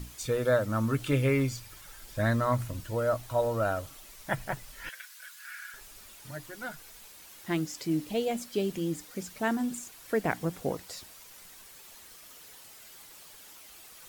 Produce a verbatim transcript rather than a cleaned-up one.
Say that, and I'm Ricky Hayes, signing off from Toyota, Colorado. Thanks to K S J D's Chris Clements for that report.